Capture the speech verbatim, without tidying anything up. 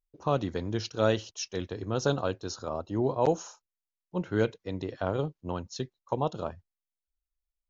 Opa die Wände streicht, stellt er immer sein altes Radio auf und hört N D R neunzig Komma drei.